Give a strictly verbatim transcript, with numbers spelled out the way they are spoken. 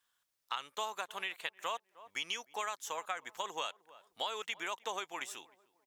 আন্তঃগাঁথনিৰ ক্ষেত্ৰত বিনিয়োগ কৰাত চৰকাৰ বিফল হোৱাত মই অতি বিৰক্ত হৈ পৰিছোঁ।